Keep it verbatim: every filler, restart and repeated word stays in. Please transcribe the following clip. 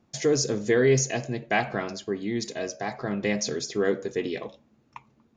Extras of various ethnic backgrounds were used as background dancers throughout the video.